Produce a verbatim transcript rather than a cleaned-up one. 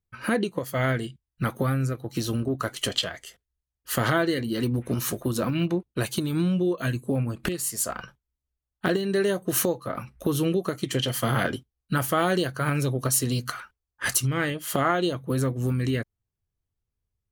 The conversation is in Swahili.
hadi kwa fahali na kuanza kukizunguka kichwa chake. Fahali alijaribu kumfukuza mbu, lakini mbu alikuwa mwepesi sana. Aliendelea kufoka kuzunguka kichwa cha fahali na fahali akaanza kukasirika. Hatimaye fahali hakuweza kuvumilia.